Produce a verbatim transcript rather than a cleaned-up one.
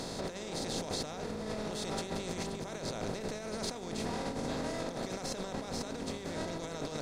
tem se esforçado no sentido de investir em várias áreas, dentre elas a saúde. Porque na semana passada eu tive com o governador